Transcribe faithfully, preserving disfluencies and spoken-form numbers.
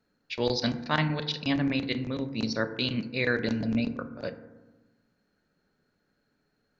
And find which animated movies are being aired in the neighborhood.